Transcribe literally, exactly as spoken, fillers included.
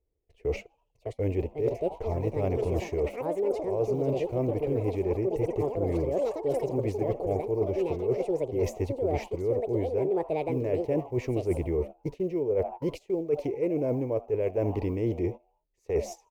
Öncelikle tane tane konuşuyor. Ağzından çıkan bütün heceleri tek tek duyuyoruz. Bu bizde bir konfor oluşturuyor, bir estetik oluşturuyor. O yüzden dinlerken hoşumuza gidiyor. İkinci olarak diksiyondaki en önemli maddelerden biri neydi? Ses.